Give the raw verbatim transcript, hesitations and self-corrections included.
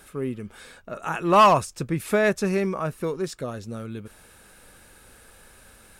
freedom. Uh, at last, to be fair to him, I thought this guy's no liberty.